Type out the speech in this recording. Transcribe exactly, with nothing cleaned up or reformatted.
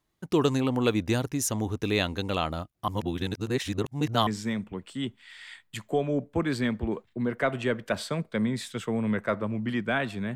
രാജ്യത്തുടനീളമുള്ള വിദ്യാർത്ഥി സമൂഹത്തിലെ അംഗങ്ങളാണ് exemplo aqui de como, por exemplo, o mercado de habitação, que também se transformou no mercado da mobilidade, né?